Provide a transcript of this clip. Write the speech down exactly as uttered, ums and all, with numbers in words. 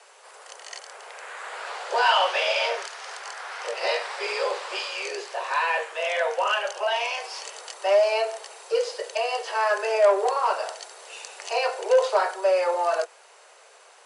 Well, man, can Hatfields be used to hide marijuana plants? Man, it's the anti-marijuana. Hemp looks like marijuana.